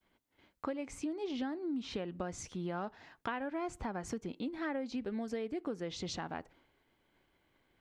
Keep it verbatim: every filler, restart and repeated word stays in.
کلکسیون ژان میشل باسکیا قرار است توسط این حراجی به مزایده گذاشته شود.